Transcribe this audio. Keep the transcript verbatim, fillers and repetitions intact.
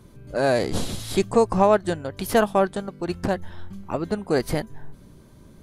শিক্ষক হওয়ার জন্য টিচার হওয়ার জন্য পরীক্ষার আবেদন করেছেন